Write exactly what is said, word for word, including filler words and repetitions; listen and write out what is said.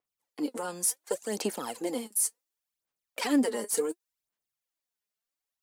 and it runs for thirty-five minutes. Candidates are